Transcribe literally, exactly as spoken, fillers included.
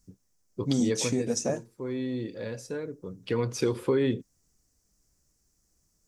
O que Mentira, aconteceu sério? foi. É sério, pô. O que aconteceu foi.